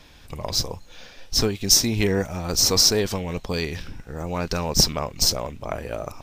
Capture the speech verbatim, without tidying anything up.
and also. So you can see here, uh, so say if I want to play, or I want to download some Mountain Sound by uh,